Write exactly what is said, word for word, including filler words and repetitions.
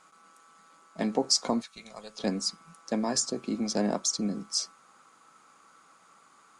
Ein Boxkampf gegen alle Trends: Der Meister gegen seine Abstinenz.